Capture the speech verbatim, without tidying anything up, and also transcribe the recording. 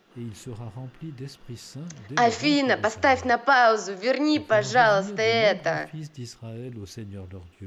Et il sera rempli d'Esprit Saint. Афина, поставь на паузу, верни, пожалуйста, это. Fils d'Israël au Seigneur leur Dieu.